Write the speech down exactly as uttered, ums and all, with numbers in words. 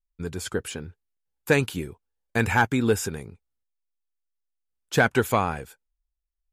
in the description. Thank you, and happy listening. Chapter five.